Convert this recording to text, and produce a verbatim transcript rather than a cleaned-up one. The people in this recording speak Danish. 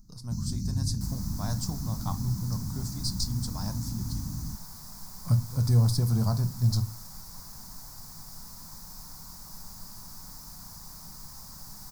Altså man kunne se, at den her telefon vejer to hundrede gram nu, men når du kører firs i timen, så vejer den fire kilo. Og, og det er også derfor, det er ret interessant.